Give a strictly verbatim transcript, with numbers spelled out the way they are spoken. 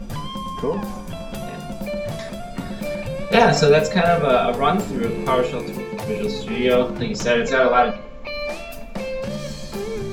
Cool. Yeah, yeah so that's kind of a, a run through of PowerShell Visual Studio. Like you said, it's got a lot of